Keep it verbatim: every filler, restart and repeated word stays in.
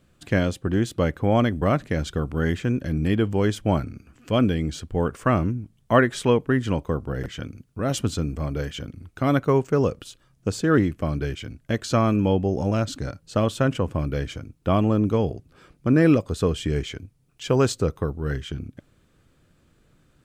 Cast produced by Koahnic Broadcast Corporation and Native Voice One. Funding support from Arctic Slope Regional Corporation, Rasmussen Foundation, ConocoPhillips, the Siri Foundation, ExxonMobil Alaska, South Central Foundation, Donlin Gold, Maneluk Association, Chalista Corporation,